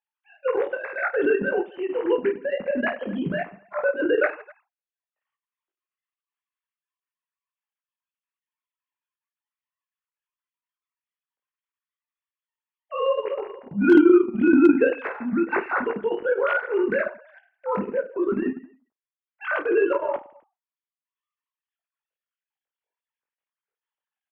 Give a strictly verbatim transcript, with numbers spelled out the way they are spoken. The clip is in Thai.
เลยนะโอเคตกลงเป็นแฟนกันได้จะดีไหมเอาแบบนั้นเลยป่ะลืมลืมกันลืมถามตรงๆเลยว่าแบบเอาแบบคนนี้ทำไปเลยหรอ